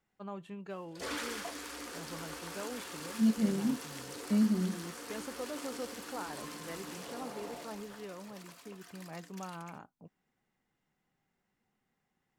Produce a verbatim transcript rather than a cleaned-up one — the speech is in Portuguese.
Ronaldinho Gaúcho é o Ronaldinho Gaúcho, lembra do Uhum, Bernardinho? uhum. E dispensa todas as outras claro, a Gisele Bündchen ela veio daquela região ali que ele tem mais uma